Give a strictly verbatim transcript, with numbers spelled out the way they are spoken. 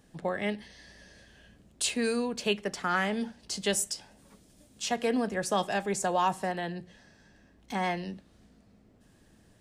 important to take the time to just check in with yourself every so often and and